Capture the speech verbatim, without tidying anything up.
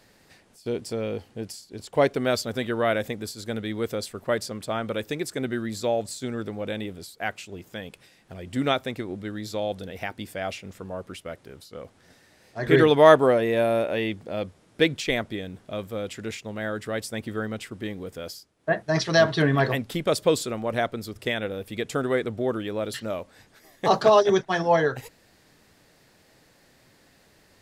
it's it's, uh, it's it's quite the mess, and I think you're right. I think this is going to be with us for quite some time, but I think it's going to be resolved sooner than what any of us actually think, and I do not think it will be resolved in a happy fashion from our perspective. So, Peter LaBarbera, a, a, a big champion of uh, traditional marriage rights, thank you very much for being with us. Thanks for the opportunity, Michael. And keep us posted on what happens with Canada. If you get turned away at the border, you let us know. I'll call you with my lawyer.